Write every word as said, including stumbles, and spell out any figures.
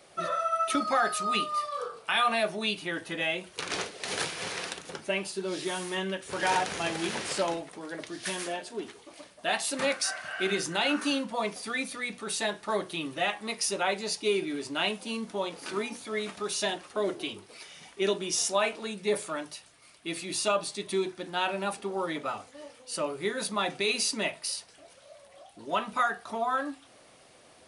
Two parts wheat. I don't have wheat here today. Thanks to those young men that forgot my wheat, so we're going to pretend that's wheat. That's the mix. It is nineteen point three three percent protein. That mix that I just gave you is nineteen point three three percent protein. It'll be slightly different if you substitute, but not enough to worry about. So here's my base mix. One part corn,